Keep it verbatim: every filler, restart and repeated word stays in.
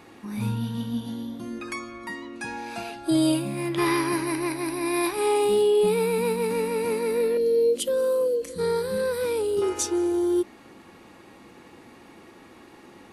夜来园中开尽